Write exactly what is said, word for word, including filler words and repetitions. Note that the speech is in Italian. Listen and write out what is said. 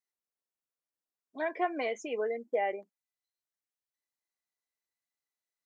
Anche a me, sì, volentieri.